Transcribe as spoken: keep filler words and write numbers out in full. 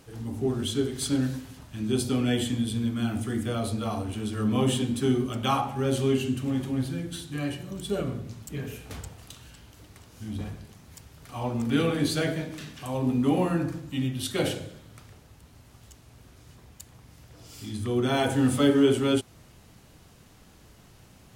McWhorter Civic Center, and this donation is in the amount of three thousand dollars. Is there a motion to adopt Resolution twenty twenty-six dash oh seven? Yes. Who's that? Alderman Dilley, second. Alderman Dorn, any discussion? Please vote aye if you're in favor of this resolution.